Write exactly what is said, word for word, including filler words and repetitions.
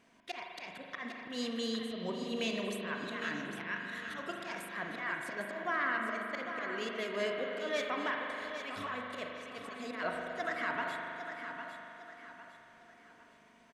แกะแกะทุกอันมีมีสมมติมีเมนูสามอย่างอย่างเงี้ยเขาก็แกะสามอย่างเสร็จแล้วก็วางไว้เต็มแกลลี่เลยเว้ยอุ๊บก็เลยต้องแบบไปคอยเก็บเก็บขยะแล้วเขาก็จะมาถามว่า